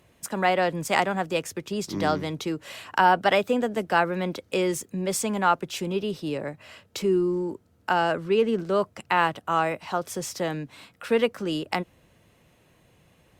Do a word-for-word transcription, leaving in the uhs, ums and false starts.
come right out and say, I don't have the expertise to delve mm. into. Uh, but I think that the government is missing an opportunity here to uh, really look at our health system critically and